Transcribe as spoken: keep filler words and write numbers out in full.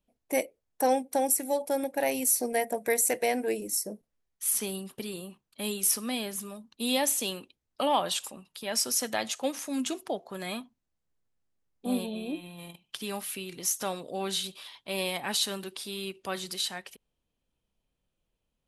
Estão tão se voltando para isso, né? Estão percebendo isso. Sempre. É isso mesmo. E assim, lógico que a sociedade confunde um pouco, né? Uhum. É, criam filhos, estão hoje é, achando que pode deixar